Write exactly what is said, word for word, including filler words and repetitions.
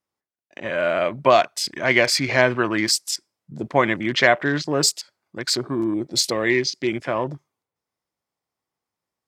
Uh, but I guess he has released the point of view chapters list, like so who the story is being told.